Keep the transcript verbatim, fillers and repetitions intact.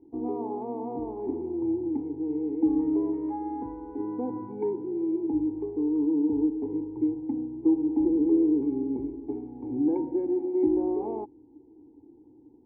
तुमसे नजर मिला।